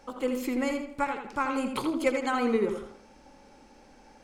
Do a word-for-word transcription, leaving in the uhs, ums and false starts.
sortait le fumée par, par les trous qu'il y avait dans les murs.